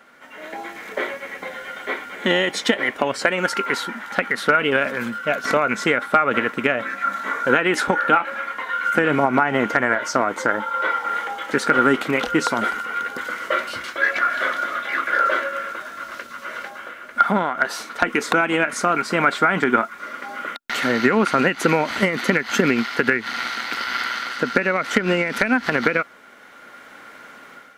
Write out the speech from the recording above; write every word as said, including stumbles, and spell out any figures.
Yeah, it's gently pulsating. Let's get this, take this radio out and outside and see how far we get it to go. So that is hooked up to my main antenna outside, so just got to reconnect this one. Alright, let's take this radio outside and see how much range we got. Okay, we also need some more antenna trimming to do. The better I trim the antenna and the better